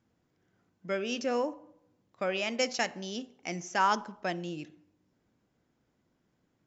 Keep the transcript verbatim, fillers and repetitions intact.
Burrito, Coriander Chutney and Saag Paneer.